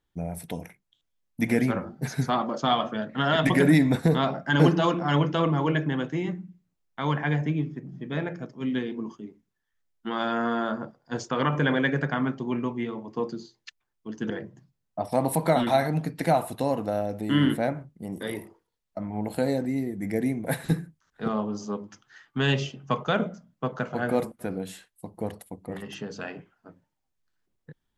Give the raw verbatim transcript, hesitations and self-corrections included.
لا فطار، دي جريمة. بصراحه صعبه صعبه فعلا. انا انا دي فاكر. جريمة. آه، انا قلت اول انا قلت اول ما هقول لك نباتيه، اول حاجه هتيجي في في بالك هتقول لي ملوخيه. ما استغربت لما لقيتك عمال تقول لوبيا وبطاطس، قلت ده بعيد. اصل انا بفكر على امم حاجة ممكن تيجي على الفطار ده، دي امم فاهم يعني. ايوه. اما الملوخية دي دي جريمة. اه بالظبط. ماشي، فكرت فكر في حاجه. فكرت يا باشا، فكرت فكرت. ماشي يا سعيد.